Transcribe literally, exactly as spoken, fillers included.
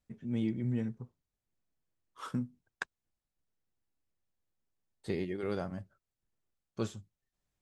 Mi, mi millones, pues. Sí, yo creo que también. Pues